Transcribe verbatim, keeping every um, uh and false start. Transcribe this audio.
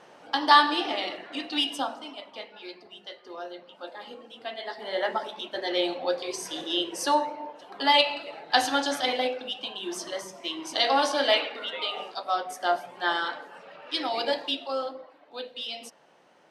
Ang dami eh. You tweet something, it can be retweeted to other people. Kahit hindi ka nila kilala, makikita nila yung what you're seeing. So, like, as much as I like tweeting useless things, I also like tweeting about stuff na, you know, that people would be in